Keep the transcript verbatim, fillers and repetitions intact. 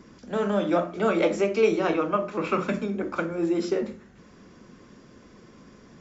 no no you're no exactly ya you're not prolonging the conversation